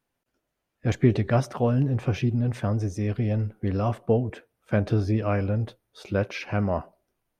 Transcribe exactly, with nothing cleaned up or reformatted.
Er spielte Gastrollen in verschiedenen Fernsehserien wie Love Boat, Fantasy Island, Sledge Hammer!